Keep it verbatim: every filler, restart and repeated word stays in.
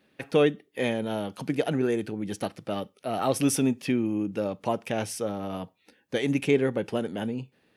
and uh, completely unrelated to what we just talked about. Uh, I was listening to the podcast, uh, The Indicator by Planet Manny.